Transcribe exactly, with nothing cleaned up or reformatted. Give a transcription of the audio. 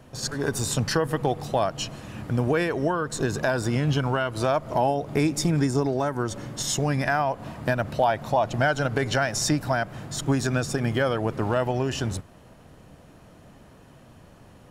It's a centrifugal clutch. And the way it works is as the engine revs up, all eighteen of these little levers swing out and apply clutch. Imagine a big giant C-clamp squeezing this thing together with the revolutions.